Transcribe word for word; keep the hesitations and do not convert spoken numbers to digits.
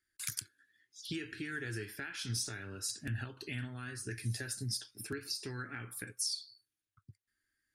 He appeared as a fashion stylist and helped analyze the contestants' thrift store outfits.